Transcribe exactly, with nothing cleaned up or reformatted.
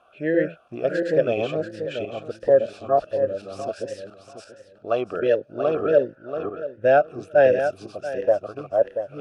Here, the explanation of the person's element system. Labor, labor, labor, that is the basis of the property.